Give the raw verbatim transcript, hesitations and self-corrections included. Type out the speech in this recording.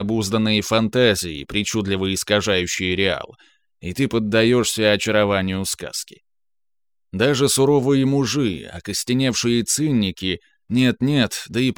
обузданные фантазии, причудливо искажающие реал, и ты поддаешься очарованию сказки. Даже суровые мужи, окостеневшие цинники, нет-нет, да и